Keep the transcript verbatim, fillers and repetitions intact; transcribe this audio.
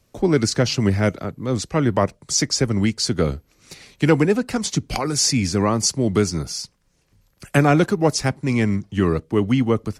Call a discussion we had, uh, it was probably about six, seven weeks ago. You know, whenever it comes to policies around small business, and I look at what's happening in Europe, where we work with